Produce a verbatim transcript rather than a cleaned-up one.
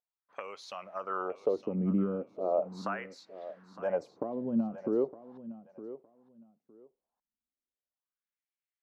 posts on other social media uh, sites, then it's probably not true.